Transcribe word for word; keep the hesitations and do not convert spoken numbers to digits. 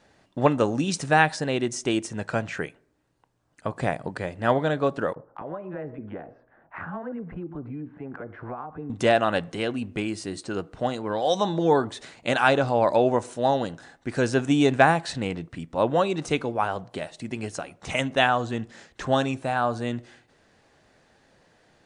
One of the least vaccinated states in the country. Okay, okay. Now we're going to go through. I want you guys to guess. How many people do you think are dropping dead on a daily basis to the point where all the morgues in Idaho are overflowing because of the unvaccinated people? I want you to take a wild guess. Do you think it's like ten thousand, twenty thousand?